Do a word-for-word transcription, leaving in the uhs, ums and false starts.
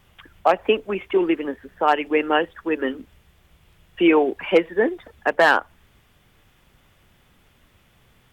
I think we still live in a society where most women feel hesitant about